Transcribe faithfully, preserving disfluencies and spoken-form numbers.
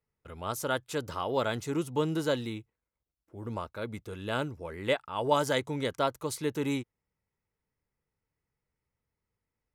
फार्मास रातच्या धा वरांचेरूच बंद जाल्ली, पूण म्हाका भितरल्यान व्हडले आवाज आयकूंक येतात कसले तरी.